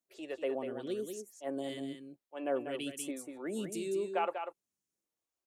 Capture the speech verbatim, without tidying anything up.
P that they want to release, and then when they're ready to redo God of